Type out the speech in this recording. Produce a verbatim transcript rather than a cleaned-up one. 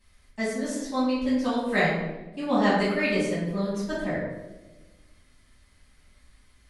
As Missus Wilmington's old friend, you will have the greatest influence with her.